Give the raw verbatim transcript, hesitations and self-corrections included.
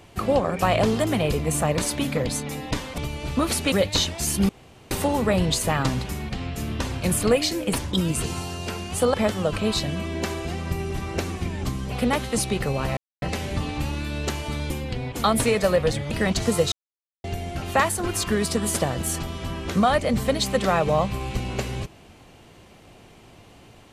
core by eliminating the sight of speakers. Move speak rich, smooth, full range sound. Installation is easy. Select the location. Connect the speaker wire. Oncia delivers speaker into position. Fasten with screws to the studs. Mud and finish the drywall.